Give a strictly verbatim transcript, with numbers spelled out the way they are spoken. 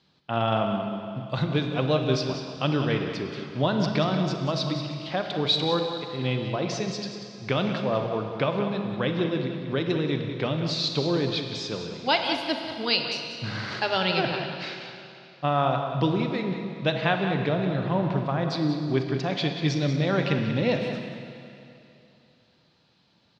Um, I love this one. Underrated, too. One's guns must be kept or stored in a licensed gun club or government-regulated regulated gun storage facility. What is the point of owning a gun? Uh, believing that having a gun in your home provides you with protection is an American myth.